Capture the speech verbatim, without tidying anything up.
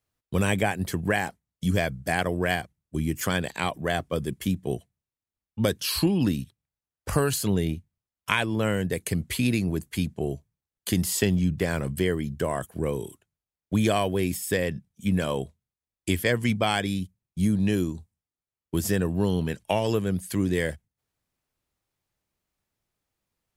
when I got into rap, you have battle rap where you're trying to out-rap other people. But truly, personally, I learned that competing with people can send you down a very dark road. We always said, you know, if everybody you knew was in a room and all of them threw their